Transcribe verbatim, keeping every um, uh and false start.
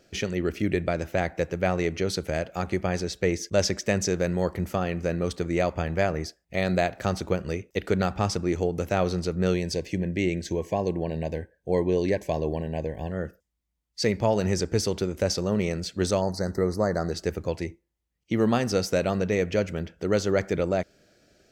sufficiently refuted by the fact that the Valley of Josaphat occupies a space less extensive and more confined than most of the Alpine valleys, and that, consequently, it could not possibly hold the thousands of millions of human beings who have followed one another, or will yet follow one another on earth. Saint Paul in his epistle to the Thessalonians resolves and throws light on this difficulty. He reminds us that on the day of judgment, the resurrected elect